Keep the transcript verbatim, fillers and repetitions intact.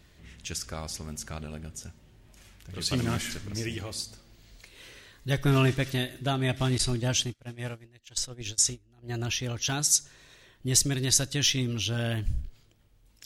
česká a slovenská delegace. Takže prosím, náš milý host. Ďakujem veľmi pekne. Dámy a páni, som vďačný premiérovi Nečasovi, že si na mňa našiel čas. Nesmierne sa teším, že